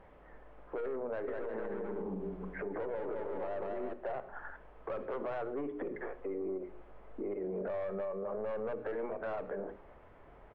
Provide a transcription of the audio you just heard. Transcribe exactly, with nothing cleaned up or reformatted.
Fue una gran, supongo, propagandista, propagandística y, y no, no, no, no, no tenemos nada pensado.